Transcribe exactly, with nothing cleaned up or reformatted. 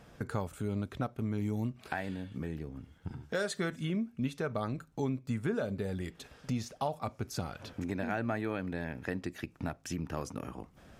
gekauft für eine knappe Million. Eine Million. Ja, es gehört ihm, nicht der Bank. Und die Villa, in der er lebt, die ist auch abbezahlt. Ein Generalmajor in der Rente kriegt knapp siebentausend Euro.